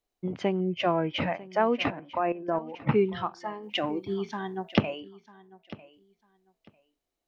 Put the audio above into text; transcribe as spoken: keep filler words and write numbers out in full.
現正在長洲長貴路勸學生早啲返屋企